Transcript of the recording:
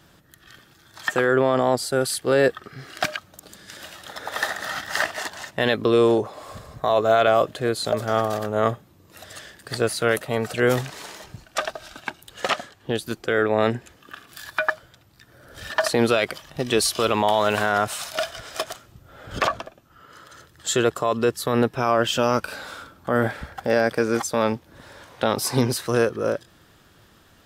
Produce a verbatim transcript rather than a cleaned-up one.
Third one also split. And it blew all that out too somehow, I don't know. Because that's where it came through. Here's the third one. Seems like it just split them all in half. Should have called this one the Power Shock. Or, yeah, because this one don't seem split, but